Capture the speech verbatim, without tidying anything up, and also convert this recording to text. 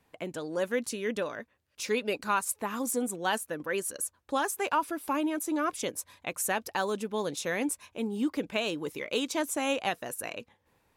and delivered to your door. Treatment costs thousands less than braces. Plus, they offer financing options, accept eligible insurance, and you can pay with your H S A F S A.